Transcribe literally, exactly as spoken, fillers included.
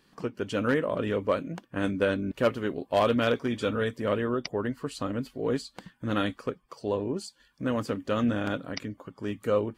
click the Generate Audio button, and then Captivate will automatically generate the audio recording for Simon's voice. And then I click Close. And then once I've done that, I can quickly go